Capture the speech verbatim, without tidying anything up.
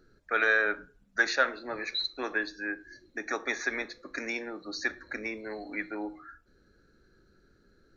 para deixarmos de uma vez por todas de, daquele pensamento pequenino, do ser pequenino e do